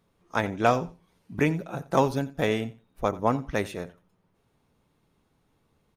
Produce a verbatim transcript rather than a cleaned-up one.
and love bring a thousand pain for one pleasure.